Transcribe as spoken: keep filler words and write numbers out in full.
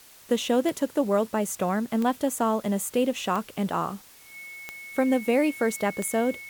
The show that took the world by storm and left us all in a state of shock and awe. From the very first episode,